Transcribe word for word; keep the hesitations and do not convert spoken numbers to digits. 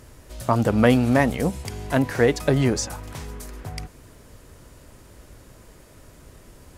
from the main menu and create a user.